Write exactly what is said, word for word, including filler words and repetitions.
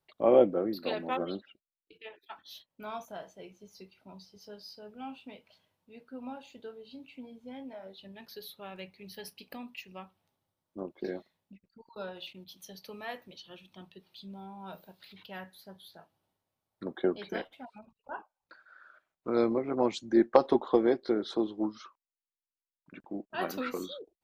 Ah ouais, bah oui, Parce que bah on la mange la même chose. Enfin, non, ça, ça existe ceux qui font aussi sauce blanche, mais vu que moi je suis d'origine tunisienne, euh, j'aime bien que ce soit avec une sauce piquante, tu vois. Ok. Du coup, euh, je fais une petite sauce tomate, mais je rajoute un peu de piment, euh, paprika, tout ça, tout ça. Ok, Et toi, ok. tu en manges quoi? Euh, moi, je mange des pâtes aux crevettes euh, sauce rouge. Du coup, Ah, la même toi aussi? chose.